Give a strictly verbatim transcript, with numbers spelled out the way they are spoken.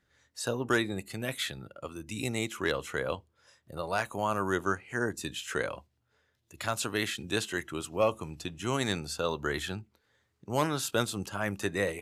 celebrating the connection of the D and H Rail Trail and the Lackawanna River Heritage Trail. The Conservation District was welcome to join in the celebration and wanted to spend some time today